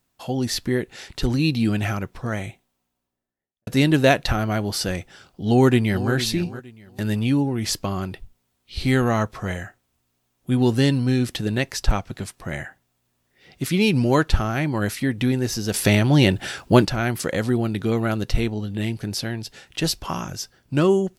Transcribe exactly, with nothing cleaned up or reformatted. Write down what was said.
Holy Spirit to lead you in how to pray. At the end of that time, I will say, Lord, in your Lord, mercy, in your, in your and then you will respond, hear our prayer. We will then move to the next topic of prayer. If you need more time, or if you're doing this as a family and want time for everyone to go around the table to name concerns, just pause. No